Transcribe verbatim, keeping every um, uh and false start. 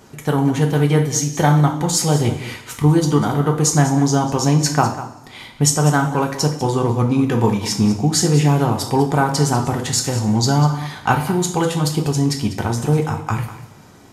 kterou můžete vidět zítra naposledy v průjezdu Národopisného muzea Plzeňska. Vystavená kolekce pozoruhodných dobových snímků si vyžádala spolupráci Západočeského muzea, Archivu společnosti Plzeňský Prazdroj a Archivu